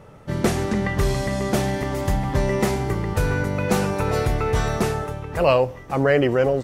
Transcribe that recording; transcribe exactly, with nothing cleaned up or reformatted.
Hello, I'm Randy Reynolds,